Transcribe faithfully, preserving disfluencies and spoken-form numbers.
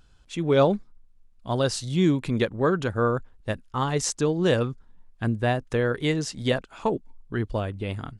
She will, unless you can get word to her that I still live and that there is yet hope, replied Gahan.